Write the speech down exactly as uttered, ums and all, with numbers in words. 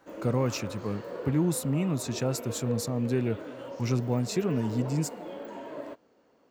Короче, типа, плюс-минус сейчас это всё на самом деле уже сбалансировано. Единс